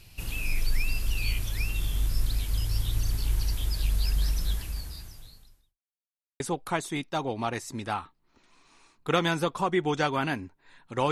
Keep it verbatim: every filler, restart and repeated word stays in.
계속할 수 있다고 말했습니다. 그러면서 커비 보좌관은